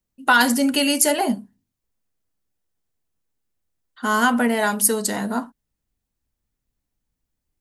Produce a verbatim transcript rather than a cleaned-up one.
पांच दिन के लिए चले। हाँ बड़े आराम से हो जाएगा।